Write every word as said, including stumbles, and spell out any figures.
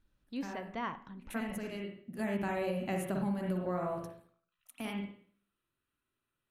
You said uh, that on purpose. Translated Garibare as the home in the world. And